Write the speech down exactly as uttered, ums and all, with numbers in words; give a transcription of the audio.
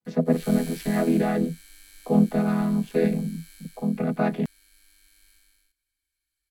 esa persona que sea viral contra, no sé, contraataque.